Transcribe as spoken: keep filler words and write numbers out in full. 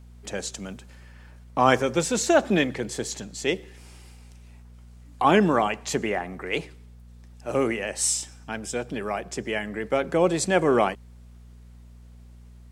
Testament either. There's a certain inconsistency. I'm right to be angry. Oh yes, I'm certainly right to be angry, but God is never right.